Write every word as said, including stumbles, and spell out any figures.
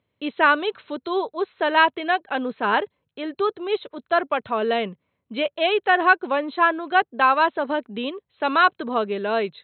इसामीक फुतुह उस सलातिनक अनुसार, इल्तुतमिश उत्तर पठौलनि, जे एहि तरहक वंशानुगत दावासभक दिन समाप्त भऽ गेल अछि।